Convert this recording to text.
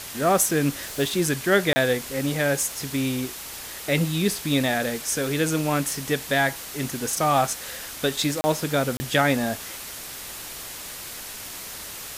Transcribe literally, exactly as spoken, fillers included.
Dawson, but she's a drug addict, and he has to be, and he used to be an addict, so he doesn't want to dip back into the sauce, but she's also got a vagina.